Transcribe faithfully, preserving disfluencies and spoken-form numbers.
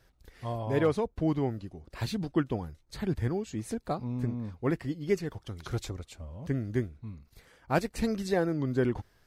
아. 내려서 보드 옮기고 다시 묶을 동안 차를 대놓을 수 있을까? 음. 등 원래 그게 이게 제일 걱정이죠. 그렇죠, 그렇죠. 등등. 음. 아직 생기지 않은 문제를